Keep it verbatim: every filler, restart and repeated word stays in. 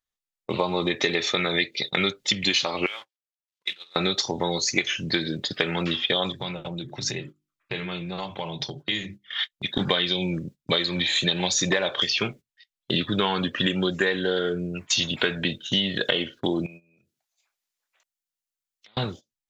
vendre des téléphones avec un autre type de chargeur. Et dans un autre, on vend aussi quelque chose de, de totalement différent. Du coup, en termes de coût, c'est tellement énorme pour l'entreprise. Du coup, bah, ils ont, bah, ils ont dû finalement céder à la pression. Et du coup, dans, depuis les modèles, euh, si je dis pas de bêtises, iPhone quinze,